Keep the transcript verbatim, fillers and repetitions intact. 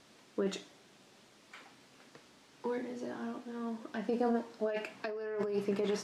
which, where is it? I don't know. I think I'm like, I literally think I just